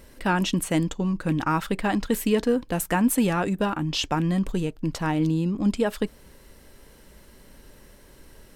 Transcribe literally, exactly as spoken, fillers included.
Im Afrikanischen Zentrum können Afrika-Interessierte das ganze Jahr über an spannenden Projekten teilnehmen und die Afrikaner